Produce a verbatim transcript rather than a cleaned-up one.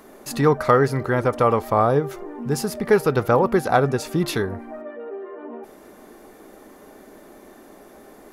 Steal cars in Grand Theft Auto five? This is because the developers added this feature.